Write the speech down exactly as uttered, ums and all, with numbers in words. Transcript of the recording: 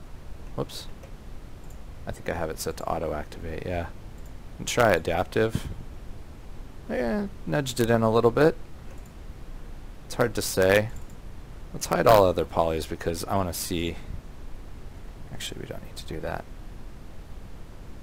Whoops. I think I have it set to auto-activate, yeah. And try adaptive. Yeah, nudged it in a little bit. It's hard to say. Let's hide all other polys because I want to see... Actually, we don't need to do that.